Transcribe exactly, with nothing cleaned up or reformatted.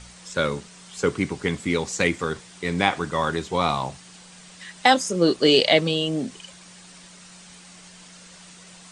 So, so people can feel safer in that regard as well. Absolutely. I mean,